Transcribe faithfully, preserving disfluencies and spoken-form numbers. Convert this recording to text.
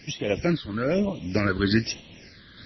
jusqu'à la fin de son œuvre dans la Brésil.